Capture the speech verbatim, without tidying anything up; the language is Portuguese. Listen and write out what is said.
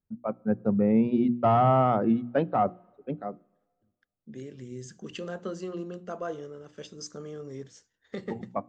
patinete também e tá, e tá em casa. Tá em casa. Beleza. Curtiu o Natanzinho Lima em Itabaiana, na festa dos caminhoneiros. Opa,